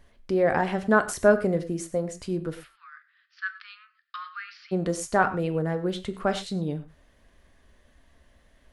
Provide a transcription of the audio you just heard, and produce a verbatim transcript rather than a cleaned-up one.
Dear, I have not spoken of these things to you before. Something always seemed to stop me when I wished to question you.